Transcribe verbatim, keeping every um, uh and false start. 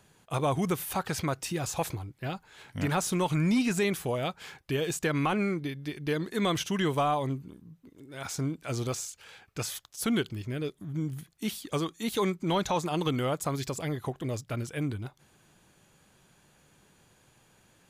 Aber who the fuck ist Matthias Hoffmann? Ja? ja? Den hast du noch nie gesehen vorher. Der ist der Mann, der, der immer im Studio war und also das, das zündet nicht. Ne? Ich, also ich und neuntausend andere Nerds haben sich das angeguckt und das, dann ist Ende. Ne?